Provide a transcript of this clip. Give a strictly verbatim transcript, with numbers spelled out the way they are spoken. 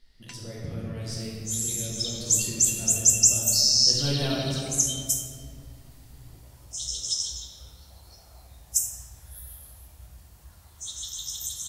It's a very polarising figure, we won't talk too much about it, but there's no doubt that